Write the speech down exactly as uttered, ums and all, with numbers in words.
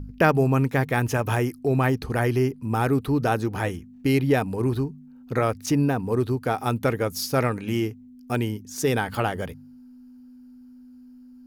कट्टा बोमनका कान्छा भाइ ओमाइथुराईले मारुथू दाजुभाइ पेरिया मुरुथू र चिन्ना मुरुथूका अन्तर्गत शरण लिए अनि सेना खडा गरे।